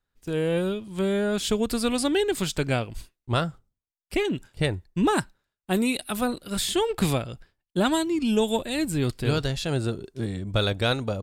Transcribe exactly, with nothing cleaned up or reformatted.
והשירות הזה לא זמין איפה שאתה גר. מה? כן. כן. מה? אני, אבל רשום כבר. למה אני לא רואה את זה יותר? לא יודע, יש שם איזה בלגן